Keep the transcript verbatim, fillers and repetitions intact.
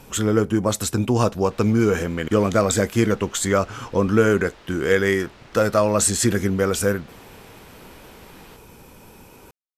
Sille löytyy vasta sitten tuhat vuotta myöhemmin, jolloin tällaisia kirjoituksia on löydetty. Eli taitaa olla siis siinäkin mielessä eri